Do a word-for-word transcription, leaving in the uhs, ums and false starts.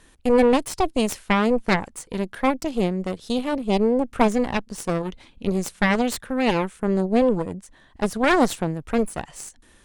In the midst of these fine thoughts, it occurred to him that he had hidden the present episode in his father's career from the Winwoods as well as from the princess.